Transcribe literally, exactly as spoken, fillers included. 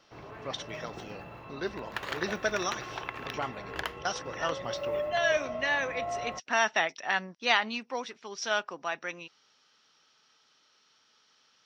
for us to be healthier, live longer, live a better life. I'm rambling. That's what that was my story. No, no, it's it's perfect, and yeah, and you brought it full circle by bringing